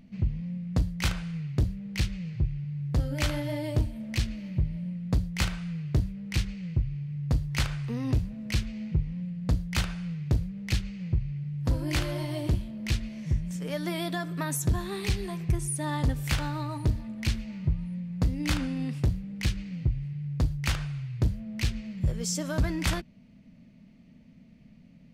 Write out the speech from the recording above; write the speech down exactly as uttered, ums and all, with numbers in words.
Feel it up my spine like a xylophone. Mm. Every shiver and touch.